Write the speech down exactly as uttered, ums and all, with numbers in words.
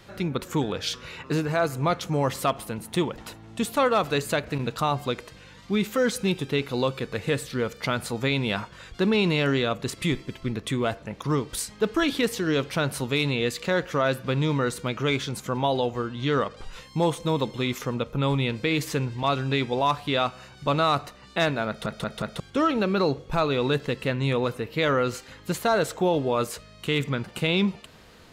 nothing but foolish, as it has much more substance to it. To start off dissecting the conflict, we first need to take a look at the history of Transylvania, the main area of dispute between the two ethnic groups. The prehistory of Transylvania is characterized by numerous migrations from all over Europe, most notably from the Pannonian Basin, modern-day Wallachia, Banat, and Anatolia. During the Middle Paleolithic and Neolithic eras, the status quo was cavemen came,